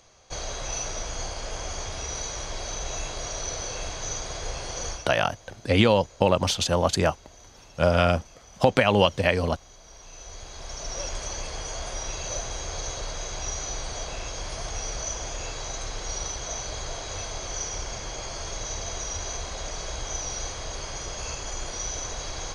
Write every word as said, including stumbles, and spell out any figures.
Että ei ole olemassa sellaisia öö, hopealuoteja, joilla